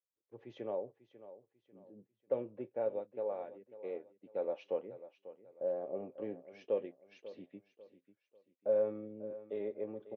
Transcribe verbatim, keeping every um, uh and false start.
profissional, profissional, profissional, tão dedicado àquela área que é dedicada à história, uh, a um período histórico específico, um, é, é muito